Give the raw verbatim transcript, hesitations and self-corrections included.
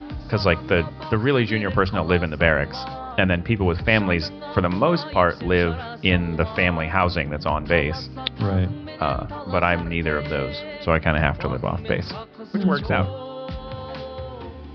because like the the really junior personnel live in the barracks, and then people with families, for the most part, live in the family housing that's on base. Right. Uh, but I'm neither of those, so I kind of have to live off base, which works cool. out.